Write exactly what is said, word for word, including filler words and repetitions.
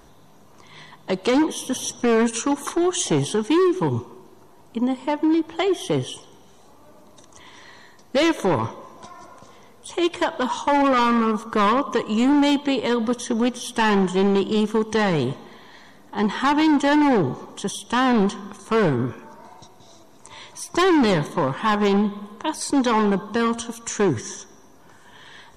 against the spiritual forces of evil in the heavenly places. Therefore, take up the whole armour of God, that you may be able to withstand in the evil day, and having done all, to stand firm. Stand therefore, having fastened on the belt of truth,